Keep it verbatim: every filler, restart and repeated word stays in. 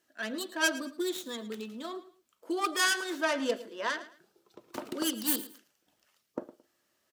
Они как бы пышные были днем. Куда мы залезли, а? Уйди.